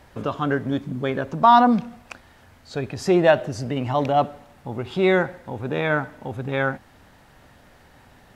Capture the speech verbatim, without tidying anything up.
the one hundred Newton weight at the bottom. So you can see that this is being held up over here, over there, over there.